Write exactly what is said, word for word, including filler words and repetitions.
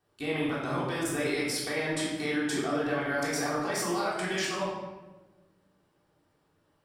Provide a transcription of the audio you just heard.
gaming, but the hope is they expand to cater to other demographics and replace a lot of traditional